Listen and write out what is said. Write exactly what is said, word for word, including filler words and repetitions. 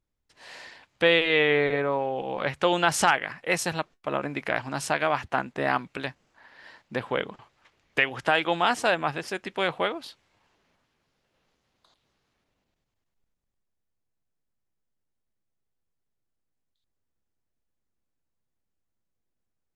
Pero es toda una saga. Esa es la palabra indicada. Es una saga bastante amplia de juegos. ¿Te gusta algo más además de ese tipo de juegos?